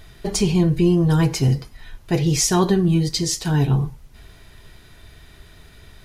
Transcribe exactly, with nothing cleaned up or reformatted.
to him being knighted, but he seldom used his title.